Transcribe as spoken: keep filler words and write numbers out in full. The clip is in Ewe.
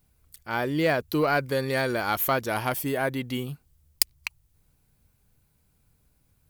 Alia to adelia le afaja hafi aɖiɖi.